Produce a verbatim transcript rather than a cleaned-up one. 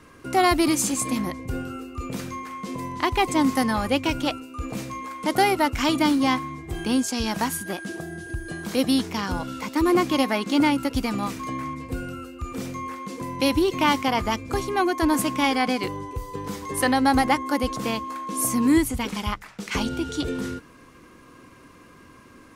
トラベルシステム。赤ちゃんとのお出かけ、例えば階段や電車やバスでベビーカーを畳まなければいけない時でも、ベビーカーから抱っこひもごと乗せ替えられる。そのまま抱っこできてスムーズだから快適。